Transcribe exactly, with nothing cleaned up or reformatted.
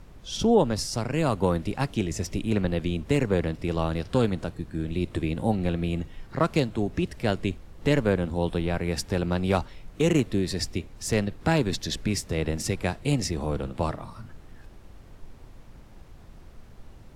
Suomessa reagointi äkillisesti ilmeneviin terveydentilaan ja toimintakykyyn liittyviin ongelmiin rakentuu pitkälti terveydenhuoltojärjestelmän ja erityisesti sen päivystyspisteiden sekä ensihoidon varaan.